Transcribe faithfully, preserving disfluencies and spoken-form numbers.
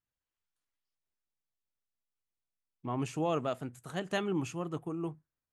ما هو مشوار بقى، فانت تخيل تعمل المشوار ده كله